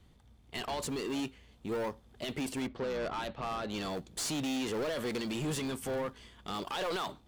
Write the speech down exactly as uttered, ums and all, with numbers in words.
and ultimately your M P three player, iPod, you know, C Ds, or whatever you're going to be using them for. Um, I don't know.